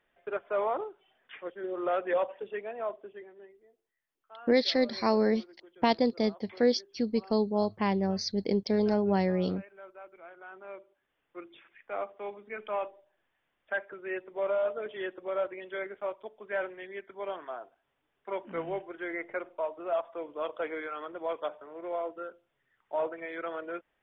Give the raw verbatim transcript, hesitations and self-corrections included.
Richard Howarth patented the first cubicle wall panels with internal wiring.